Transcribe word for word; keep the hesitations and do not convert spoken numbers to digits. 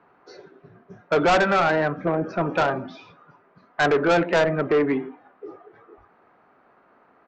A gardener I employ sometimes, and a girl carrying a baby.